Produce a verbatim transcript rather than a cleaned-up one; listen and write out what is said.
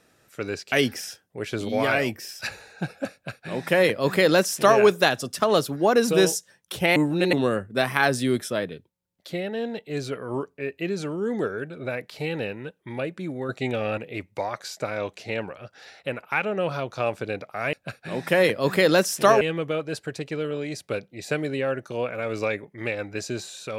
for this case, Yikes. which is wild. Yikes. okay, okay, let's start yeah. with that. So tell us, what is so, this Canon rumor that has you excited? Canon is, it is rumored that Canon might be working on a box style camera. And I don't know how confident I Okay, okay, let's start. I am about this particular release, but you sent me the article and I was like, man, this is so